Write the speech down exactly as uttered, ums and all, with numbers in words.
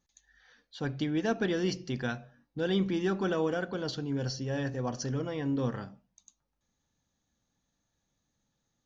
Su actividad periodística no le impidió colaborar con las universidades de Barcelona y Andorra.